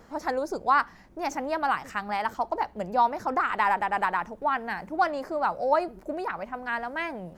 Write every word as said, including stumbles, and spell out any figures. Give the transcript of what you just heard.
เพราะฉันรู้สึกว่าเนี่ยฉันเงียบมาหลายครั้งแล้วแล้วเขาก็แบบเหมือนยอมให้เขาด่าด่าด่าด่าด่าทุกวันน่ะทุกวันนี้คือแบบโอ๊ยกูไม่อยากไปทำงานแล้วแม่ง